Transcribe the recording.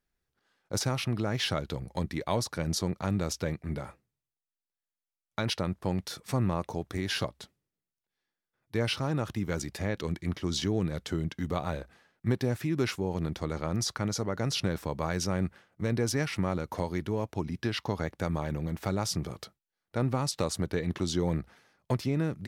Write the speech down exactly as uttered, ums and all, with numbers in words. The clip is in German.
Es herrschen Gleichschaltung und die Ausgrenzung Andersdenkender. Ein Standpunkt von Marco P. Schott. Der Schrei nach Diversität und Inklusion ertönt überall. Mit der vielbeschworenen Toleranz kann es aber ganz schnell vorbei sein, wenn der sehr schmale Korridor politisch korrekter Meinungen verlassen wird. Dann war's das mit der Inklusion. Und jene,